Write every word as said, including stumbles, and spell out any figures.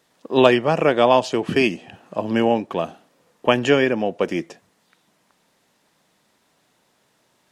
La hi va regalar el seu fill, el meu oncle, quan jo era molt petit.